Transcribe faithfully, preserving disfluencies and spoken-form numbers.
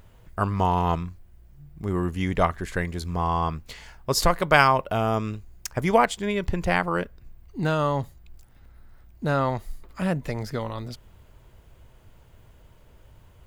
our mom. We will review Doctor Strange's mom. Let's talk about, um, have you watched any of Pentaverate? No. No. I had things going on this